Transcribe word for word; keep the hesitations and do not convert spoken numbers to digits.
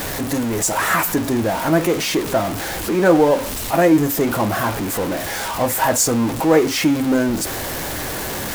to do this, I have to do that, and I get shit done. But you know what, I don't even think I'm happy from it. I've had some great achievements,